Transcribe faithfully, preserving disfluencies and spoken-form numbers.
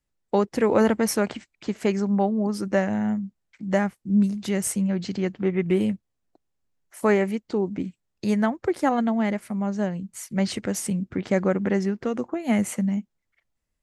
Outro, outra pessoa que, que fez um bom uso da, da mídia, assim, eu diria, do B B B, foi a ViTube. E não porque ela não era famosa antes, mas tipo assim, porque agora o Brasil todo conhece, né?